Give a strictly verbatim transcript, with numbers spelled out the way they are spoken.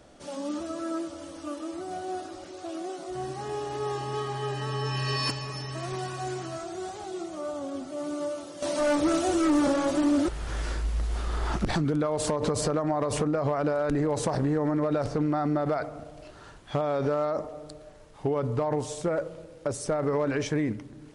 الحمد لله والصلاة والسلام على رسول الله وعلى آله وصحبه ومن والاه، ثم أما بعد. هذا هو الدرس السابع والعشرين